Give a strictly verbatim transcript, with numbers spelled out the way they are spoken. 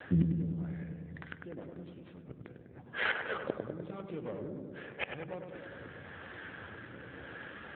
근거에 깨달을 수 있었는데 공사개발 해봤